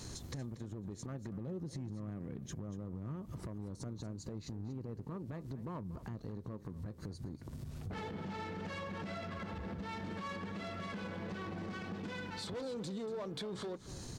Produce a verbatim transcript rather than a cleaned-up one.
Temperatures will be slightly below the seasonal average. Well, there we are. From your Sunshine Station, me at eight o'clock. Back to Bob at eight o'clock for Breakfast Beat. Swinging to you on two foot.